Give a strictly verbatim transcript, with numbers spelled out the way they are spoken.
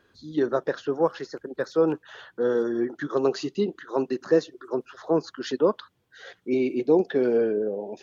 qui va percevoir chez certaines personnes euh, une plus grande anxiété, une plus grande détresse, une plus grande souffrance que chez d'autres. Et, et donc, euh,